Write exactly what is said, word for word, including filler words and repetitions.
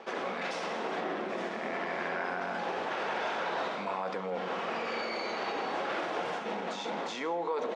まあでも需要が